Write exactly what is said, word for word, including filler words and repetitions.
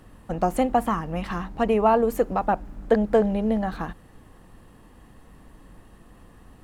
ผลต่อเส้นประสาทไหมคะพอดีว่ารู้สึกว่าแบบตึงๆนิดนึงอะค่ะ